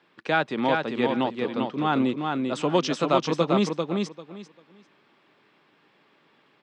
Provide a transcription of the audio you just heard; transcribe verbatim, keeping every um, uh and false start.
Katie è morta Katie ieri notte, ottantuno anni, la sua voce è stata protagonista